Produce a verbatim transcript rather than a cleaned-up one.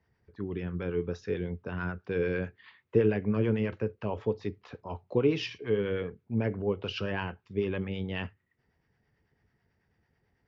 úriemberről beszélünk, tehát ö, tényleg nagyon értette a focit akkor is, ö, meg volt a saját véleménye